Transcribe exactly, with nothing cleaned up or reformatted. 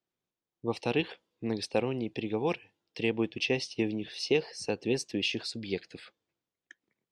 Во-вторых, многосторонние переговоры требуют участия в них всех соответствующих субъектов.